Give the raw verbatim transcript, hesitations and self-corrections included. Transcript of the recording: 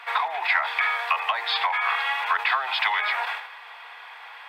Kolchak, the Night Stalker, returns to its...